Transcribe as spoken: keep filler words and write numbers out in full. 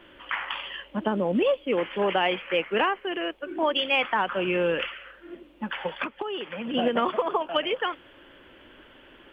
またあの名刺を頂戴してグラスルーツコーディネーターというなんかこうかっこいいネーミングのポジション